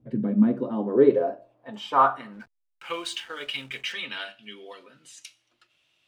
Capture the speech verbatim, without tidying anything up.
directed by Michael Almereyda, and shot in post-Hurricane Katrina New Orleans.